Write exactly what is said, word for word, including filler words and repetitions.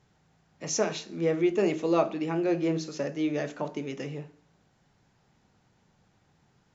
As such, we have written a follow-up to the Hunger Games society we have cultivated here.